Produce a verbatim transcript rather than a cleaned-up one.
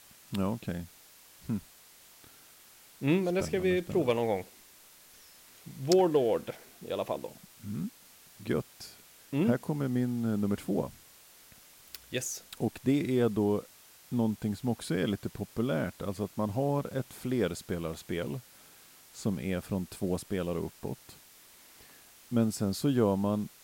Ja, okej. Okay. Hm. Mm, men det ska vi prova någon gång. Warlord i alla fall då. Mm. Gött. Mm. Här kommer min uh, nummer två. Yes. Och det är då någonting som också är lite populärt. Alltså att man har ett flerspelarspel som är från två spelare uppåt. Men sen så gör man